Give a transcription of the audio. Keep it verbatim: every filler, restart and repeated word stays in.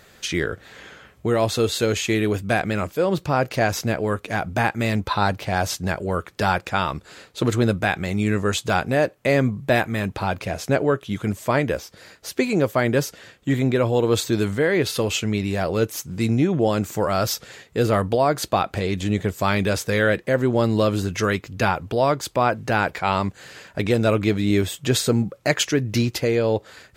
this year. We're also associated with Batman on Films Podcast Network at batman podcast network dot com. So between the batman universe dot net and Batman Podcast Network, you can find us. Speaking of find us, you can get a hold of us through the various social media outlets. The new one for us is our Blogspot page, and you can find us there at everyone loves the drake dot blogspot dot com. Again, that'll give you just some extra detail